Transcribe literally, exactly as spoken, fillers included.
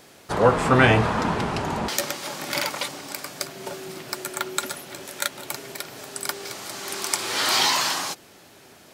Works for me.